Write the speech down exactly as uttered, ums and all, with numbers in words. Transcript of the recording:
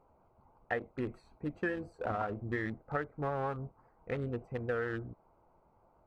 eight bit pictures. Uh, you can do Pokemon, any Nintendo